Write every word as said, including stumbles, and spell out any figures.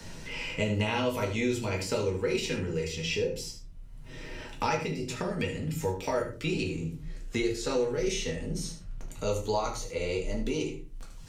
And now if I use my acceleration relationships, I can determine for part B the accelerations of blocks A and B.